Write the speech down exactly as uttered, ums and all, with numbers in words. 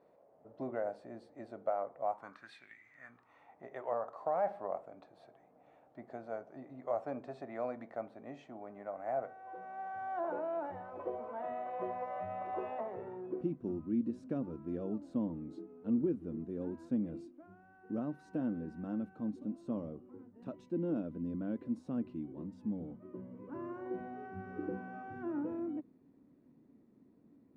Bluegrass is, is about authenticity, and or a cry for authenticity, because uh, authenticity only becomes an issue when you don't have it. People rediscovered the old songs, and with them the old singers. Ralph Stanley's Man of Constant Sorrow touched a nerve in the American psyche once more.